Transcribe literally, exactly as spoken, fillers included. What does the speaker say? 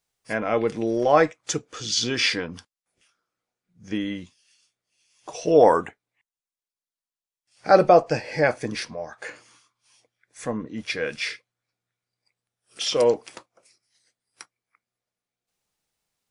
and I would like to position the cord at about the half inch mark from each edge. So